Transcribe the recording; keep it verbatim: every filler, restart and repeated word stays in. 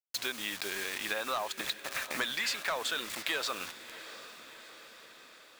den i et, i et andet afsnit. Men leasingkarusellen fungerer sådan.